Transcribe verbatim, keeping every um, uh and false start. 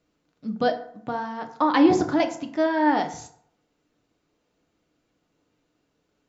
but but oh I used to collect stickers